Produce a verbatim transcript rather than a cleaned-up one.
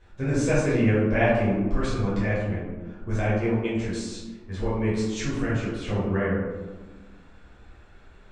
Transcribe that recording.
The necessity of backing personal attachment with ideal interests is what makes true friendships so rare.